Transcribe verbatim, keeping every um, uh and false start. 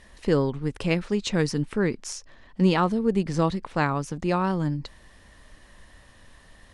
filled with carefully chosen fruits, and the other with the exotic flowers of the island.